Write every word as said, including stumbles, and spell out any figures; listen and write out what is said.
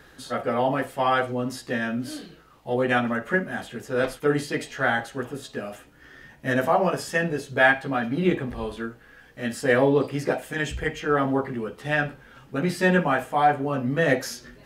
So I've got all my five one stems all the way down to my Printmaster. So that's thirty-six tracks worth of stuff. And if I want to send this back to my Media Composer and say, oh look, he's got finished picture, I'm working to a temp, let me send him my five one mix.